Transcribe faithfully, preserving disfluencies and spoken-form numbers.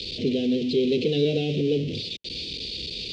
जाना चाहिए। लेकिन अगर आप मतलब